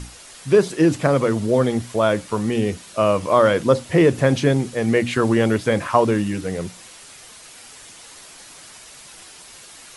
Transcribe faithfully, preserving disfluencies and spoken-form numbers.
this is kind of a warning flag for me of, all right, let's pay attention and make sure we understand how they're using them.